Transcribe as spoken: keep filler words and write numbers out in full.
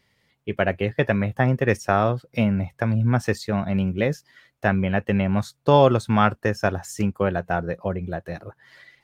Y para aquellos que también están interesados en esta misma sesión en inglés, también la tenemos todos los martes a las cinco de la tarde, hora Inglaterra.